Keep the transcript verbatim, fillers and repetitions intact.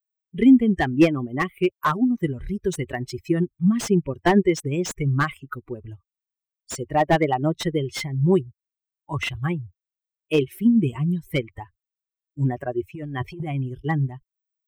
rinden también homenaje a uno de los ritos de transición más importantes de este mágico pueblo. Se trata de la noche del Shanmui, o Shamain, el fin de año celta, una tradición nacida en Irlanda